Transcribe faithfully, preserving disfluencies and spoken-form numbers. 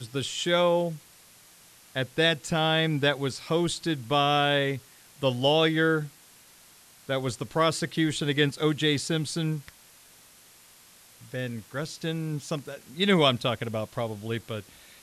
the show at that time that was hosted by the lawyer that was the prosecution against O J Simpson. Ben Greston, something. You know who I'm talking about probably, but